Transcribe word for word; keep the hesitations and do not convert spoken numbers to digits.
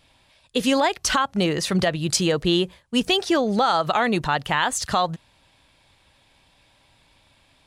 If you like top news from W T O P, we think you'll love our new podcast called